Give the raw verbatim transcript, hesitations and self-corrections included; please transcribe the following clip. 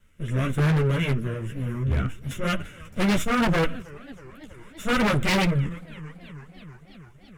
There's a lot of time and money involved, you know. Yeah. It's not, and it's not about, it's not about getting